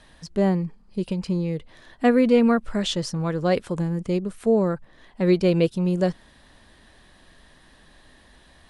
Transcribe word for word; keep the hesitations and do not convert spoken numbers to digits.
has been, he continued, every day more precious and more delightful than the day before, every day making me less